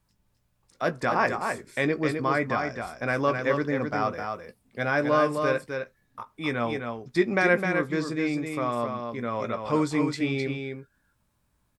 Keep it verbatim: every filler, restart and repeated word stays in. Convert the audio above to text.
A dive, a dive. and it was, and it my, was dive. my dive, and I loved and I everything, everything about, about it. it. And I loved that, that, you know, you know, didn't matter didn't if you were visiting, visiting from, from, you know, an opposing, opposing team. team